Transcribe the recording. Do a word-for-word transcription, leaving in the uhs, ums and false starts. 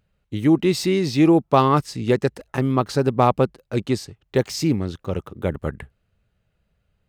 U T C zero پانژھ یتیٚتھ امہِ مقصدٕ باپتھ أکِس ٹیکسی منٛز کٔرٕکھ گڑبڑ۔